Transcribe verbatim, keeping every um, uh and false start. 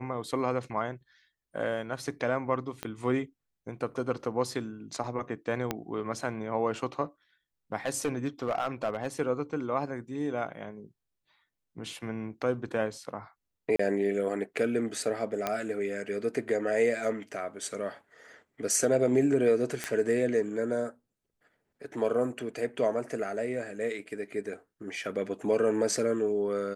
هم يوصلوا لهدف معين. آه، نفس الكلام برضو في الفولي، انت بتقدر تباصي لصاحبك التاني و- ومثلا هو يشوطها. بحس ان دي بتبقى امتع. بحس الرياضات اللي لوحدك دي لا يعني مش من الطيب بتاعي الصراحة. يعني لو هنتكلم بصراحة بالعقل، هي الرياضات الجماعية أمتع بصراحة. بس أنا بميل للرياضات الفردية، لأن أنا اتمرنت وتعبت وعملت اللي عليا، هلاقي كده كده مش هبقى بتمرن مثلا